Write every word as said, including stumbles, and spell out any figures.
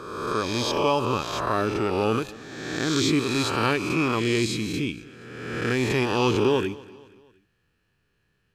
for at least twelve months prior to enrollment and receive at least a nineteen on the A C T. To maintain eligibility,